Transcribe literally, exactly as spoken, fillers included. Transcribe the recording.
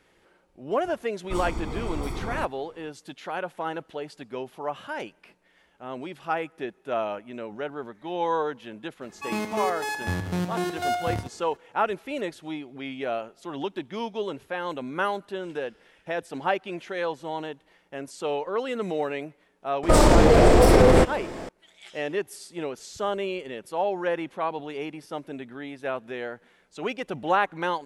One of the things we like to do when we travel is to try to find a place to go for a hike. Um, we've hiked at, uh, you know, Red River Gorge and different state parks and lots of different places. So out in Phoenix, we, we uh, sort of looked at Google and found a mountain that had some hiking trails on it. And so early in the morning, uh, we decided to hike. And it's, you know, it's sunny and it's already probably eighty something degrees out there. So we get to Black Mountain